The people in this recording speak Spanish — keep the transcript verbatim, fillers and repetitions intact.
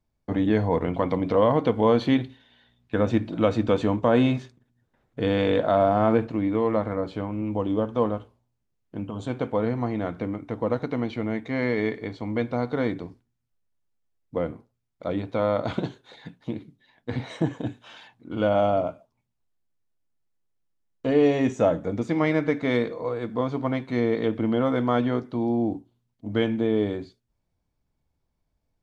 orilla es oro. En cuanto a mi trabajo, te puedo decir que la, sit- la situación país eh, ha destruido la relación Bolívar-dólar. Entonces te puedes imaginar, ¿te, te acuerdas que te mencioné que eh, son ventas a crédito? Bueno, ahí está la... Exacto. Entonces imagínate que, o, eh, vamos a suponer que el primero de mayo tú vendes